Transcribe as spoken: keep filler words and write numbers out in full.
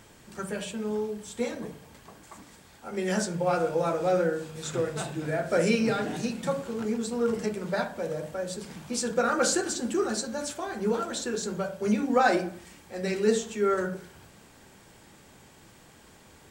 professional standing. I mean, it hasn't bothered a lot of other historians to do that, but he uh, he took he was a little taken aback by that. But I said, he says, but I'm a citizen too, and I said, that's fine, you are a citizen, but when you write and they list your